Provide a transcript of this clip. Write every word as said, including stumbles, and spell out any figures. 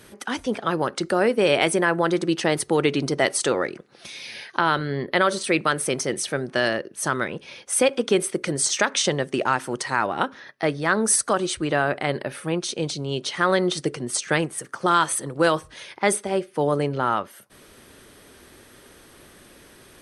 I think I want to go there, as in I wanted to be transported into that story. Um, and I'll just read one sentence from the summary. Set against the construction of the Eiffel Tower, a young Scottish widow and a French engineer challenge the constraints of class and wealth as they fall in love.